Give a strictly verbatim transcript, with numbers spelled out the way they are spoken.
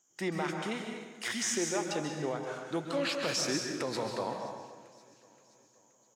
t'es marqué Chris Evert, Yannick Noah. Donc quand je passais de temps en temps,